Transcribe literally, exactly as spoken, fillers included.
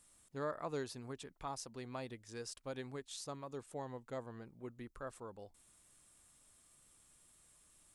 There are others in which it possibly might exist, but in which some other form of government would be preferable.